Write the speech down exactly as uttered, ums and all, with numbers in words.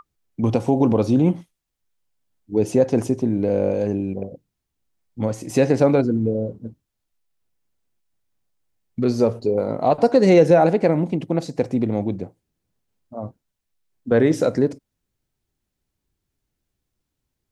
بوتافوجو البرازيلي، وسياتل سيتي ال ال- ما- سياتل ساوندرز ال- بالظبط. اعتقد هي زي على فكره ممكن تكون نفس الترتيب اللي موجود ده. اه، باريس اتلتيكو.